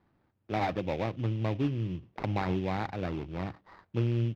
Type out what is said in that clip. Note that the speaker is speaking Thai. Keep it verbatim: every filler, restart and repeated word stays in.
เราอาจจะบอกว่ามึงมาวิ่งทำไมวะอะไรอย่างเงี้ยมึง